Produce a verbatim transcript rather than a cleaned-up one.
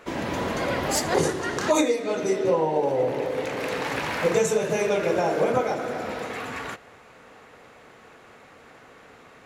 Muy bien, gordito. Ya se le está yendo el catálogo. Ven para acá.